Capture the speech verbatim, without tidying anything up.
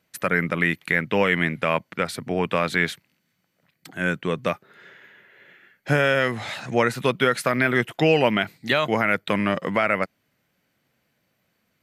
vastarintaliikkeen toimintaa. Tässä puhutaan siis ee, tuota, ee, vuodesta tuhatyhdeksänsataaneljäkymmentäkolme, Joo. kun hänet on värvätty